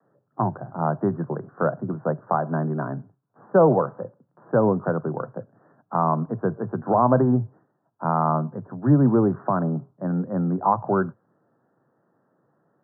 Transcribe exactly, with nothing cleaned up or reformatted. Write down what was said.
Okay. Uh, digitally for, I think it was like five ninety-nine. So worth it. So incredibly worth it. Um, it's a it's a dramedy. Um, it's really, really funny, and, and the awkward